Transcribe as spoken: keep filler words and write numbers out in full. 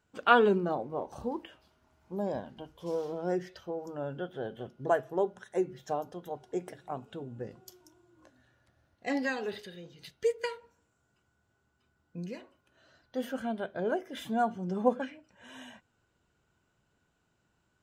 Het is allemaal wel goed. Maar ja, dat uh, heeft gewoon, uh, dat, uh, dat blijft voorlopig even staan totdat ik er aan toe ben. En daar ligt er eentje te piepen. Ja, dus we gaan er lekker snel vandoor.